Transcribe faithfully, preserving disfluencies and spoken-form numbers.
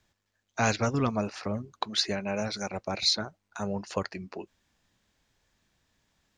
Es va dur la mà al front com si anara a esgarrapar-se amb un fort input.